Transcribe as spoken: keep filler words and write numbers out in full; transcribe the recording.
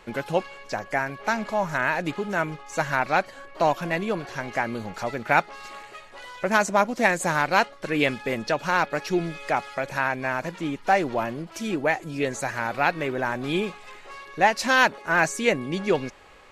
ผลกระทบจากการตั้งข้อหาอดีตผู้นำสหรัฐต่อคะแนนนิยมทางการเมืองของเขากันครับประธานสภาผู้แทนสหรัฐเตรียมเป็นเจ้าภาพประชุมกับประธานาธิบดีไต้หวันที่แวะเยือนสหรัฐในเวลานี้และชาติอาเซียนนิยม